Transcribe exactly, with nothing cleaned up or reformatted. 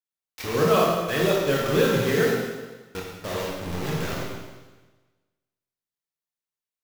Sure enough, they left their glim here.